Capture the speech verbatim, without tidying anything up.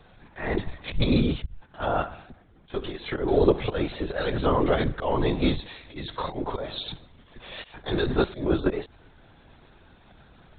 and he uh, took it through all the places Alexander had gone in his, his conquest. And the thing was this.